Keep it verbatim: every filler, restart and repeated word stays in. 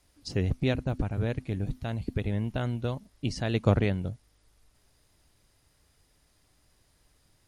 Se despierta para ver que lo están experimentando y sale corriendo.